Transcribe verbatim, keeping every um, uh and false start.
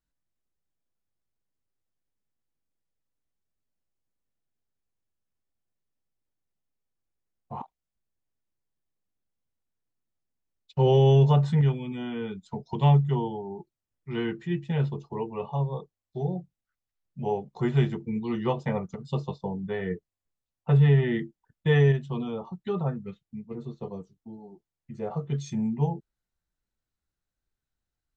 저 같은 경우는 저 고등학교를 필리핀에서 졸업을 하고 뭐 거기서 이제 공부를 유학생활을 좀 했었었는데 사실 그때 저는 학교 다니면서 공부를 했었어가지고 이제 학교 진도